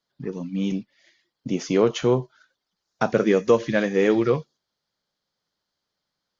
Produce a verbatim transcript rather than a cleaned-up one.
de dos mil dieciocho. Ha perdido dos finales de Euro.